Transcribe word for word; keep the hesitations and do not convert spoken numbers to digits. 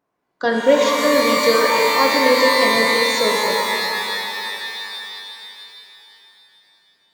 Congressional leader in alternative energy sources.